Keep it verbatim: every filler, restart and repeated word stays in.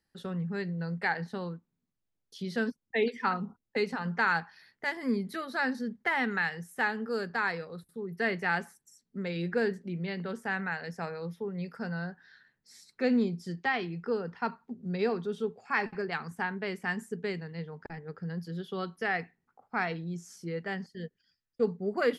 的时候，你会能感受提升非常非常大。但是你就算是带满三个大油素，再加每一个里面都塞满了小油素，你可能跟你只带一个，它不没有就是快个两三倍、三四倍的那种感觉，可能只是说再快一些，但是就不会